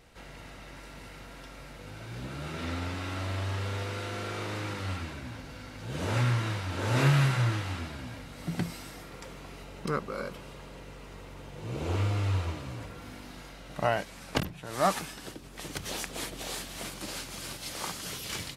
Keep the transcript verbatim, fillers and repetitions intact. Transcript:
Not bad. Alright, shut it up.